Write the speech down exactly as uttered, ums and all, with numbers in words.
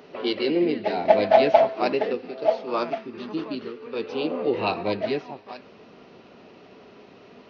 querendo me dar. Vadia safada, então fica suave que o desdevido pode empurrar. Vadia safada.